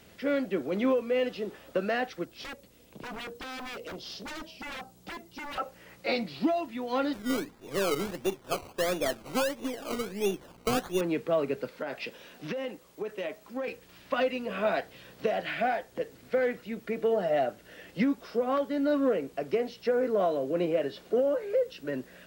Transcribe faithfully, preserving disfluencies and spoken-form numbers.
Turned to when you were managing the match with Chip, he went down there and snatched you up, picked you up, and drove you on his knee. You know, he's a big tough man that drove you on his knee. That's when you probably got the fracture. Then, with that great fighting heart, that heart that very few people have, you crawled in the ring against Jerry Lawler when he had his four henchmen